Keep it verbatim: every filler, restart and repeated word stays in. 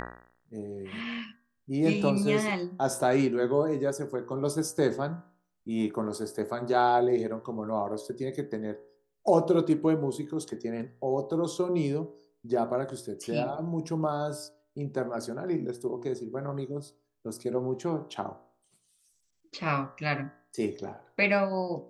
Eh, y entonces Genial. hasta ahí, luego ella se fue con los Estefan y con los Estefan ya le dijeron como no, ahora usted tiene que tener otro tipo de músicos que tienen otro sonido ya para que usted sea Sí. mucho más internacional y les tuvo que decir, bueno amigos, los quiero mucho, chao. Chao, claro. Sí, claro. Pero,